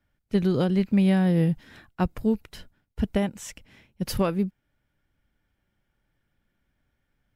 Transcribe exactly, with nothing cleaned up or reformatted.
Det lyder lidt mere øh, abrupt på dansk. Jeg tror, vi